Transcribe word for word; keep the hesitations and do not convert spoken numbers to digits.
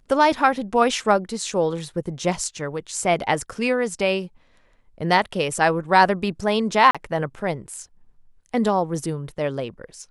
The light-hearted boy shrugged his shoulders with a gesture which said as clear as day, "In that case I would rather be plain Jack than a prince," and all resumed their labors.